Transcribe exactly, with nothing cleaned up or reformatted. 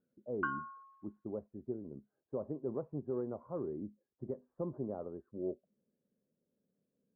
aid which the West is giving them. So I think the Russians are in a hurry to get something out of this war.